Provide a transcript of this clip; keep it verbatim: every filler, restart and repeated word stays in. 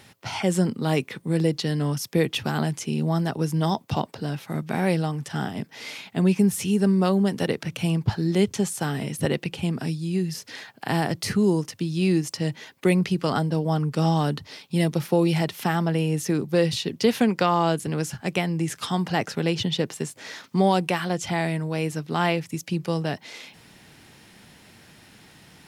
peasant-like religion or spirituality, one that was not popular for a very long time. And we can see the moment that it became politicized, that it became a use, uh, a tool to be used to bring people under one God. You know, before we had families who worshiped different gods, and it was, again, these complex relationships, this more egalitarian ways of life, these people that